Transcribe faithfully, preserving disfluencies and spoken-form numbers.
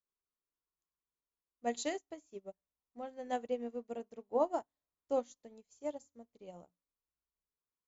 большое спасибо. Можно на время выбора другого, то, что не все рассмотрела.